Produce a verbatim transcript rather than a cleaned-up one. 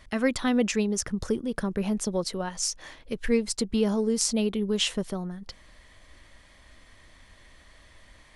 Every time a dream is completely comprehensible to us, it proves to be a hallucinated wish fulfillment.